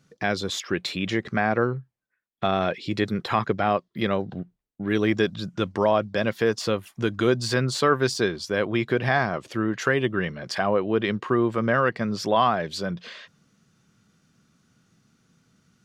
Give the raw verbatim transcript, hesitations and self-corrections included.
as a strategic matter, uh, he didn't talk about, you know, really the the broad benefits of the goods and services that we could have through trade agreements, how it would improve Americans' lives. And